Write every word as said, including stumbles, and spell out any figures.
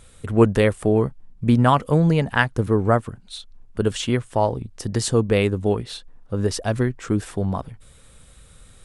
It would, therefore, be not only an act of irreverence, but of sheer folly to disobey the voice of this ever-truthful mother.